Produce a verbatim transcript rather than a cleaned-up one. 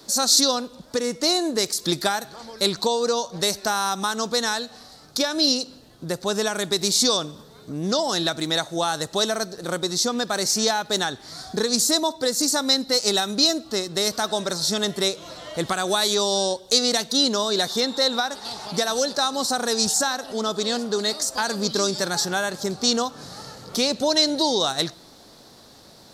La acusación pretende explicar el cobro de esta mano penal que a mí, después de la repetición, no en la primera jugada, después de la re repetición me parecía penal. Revisemos precisamente el ambiente de esta conversación entre el paraguayo Ever Aquino y la gente del V A R, y a la vuelta vamos a revisar una opinión de un ex árbitro internacional argentino que pone en duda el